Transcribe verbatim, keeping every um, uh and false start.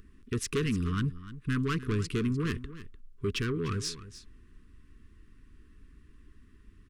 It's getting on, and I'm likewise getting wet, which I was.